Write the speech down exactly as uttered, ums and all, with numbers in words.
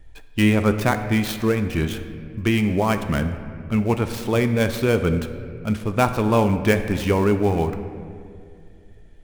Ye have attacked these strangers, being white men, and would have slain their servant, and for that alone death is your reward.